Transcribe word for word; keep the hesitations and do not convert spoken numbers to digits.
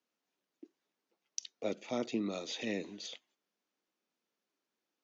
But Fatima's hands...